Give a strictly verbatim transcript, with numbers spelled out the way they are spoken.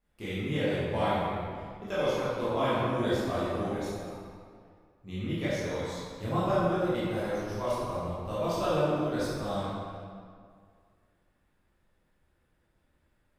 Okei, mieleenpainu. Mitä vois katsoa aina uudestaan ja uudestaan? Niin mikä se olisi? Ja mä oon tainnut jotenkin tähän joskus vastata, mutta vastaillaan uudestaan.